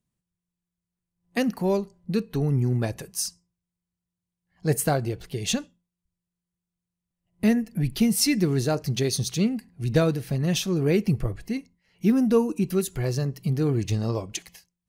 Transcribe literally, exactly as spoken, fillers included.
and call the two new methods. Let's start the application. And we can see the resulting JSON string without the financial rating property, even though it was present in the original object.